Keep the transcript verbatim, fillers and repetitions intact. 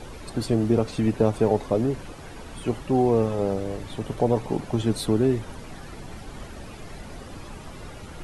parce que c'est une belle activité à faire entre amis, surtout, euh, surtout pendant le cou- coucher de soleil.